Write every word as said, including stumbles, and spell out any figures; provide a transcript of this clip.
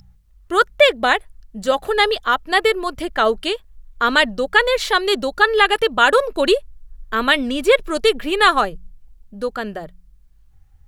প্রত্যেকবার যখন আমি আপনাদের মধ্যে কাউকে আমার দোকানের সামনে দোকান লাগাতে বারণ করি, আমার নিজের প্রতি ঘৃণা হয়। দোকানদার